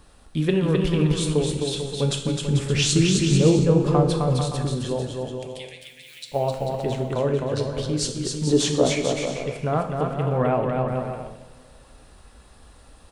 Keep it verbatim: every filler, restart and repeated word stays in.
Even in repeating stories, once we can foresee no ill consequence to result, often is regarded as a piece of indiscretion, if not of immorality.